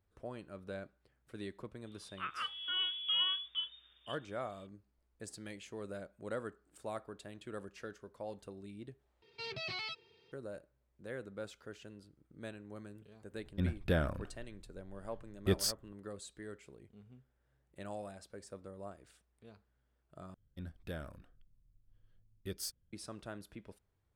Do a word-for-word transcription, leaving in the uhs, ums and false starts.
point of that, for the equipping of the saints. Our job is to make sure that whatever flock we're taking to, whatever church we're called to lead, sure that they're the best Christians, men and women, yeah. that they can be. Down. We're tending to them. We're helping them it's, out. We're helping them grow spiritually mm-hmm. in all aspects of their life. Yeah. Uh, in down. It's sometimes people